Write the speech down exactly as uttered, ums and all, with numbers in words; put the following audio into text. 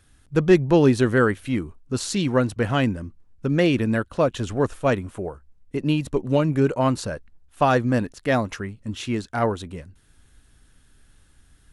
The big bullies are very few, the sea runs behind them, the maid in their clutch is worth fighting for. It needs but one good onset, five minutes gallantry, and she is ours again.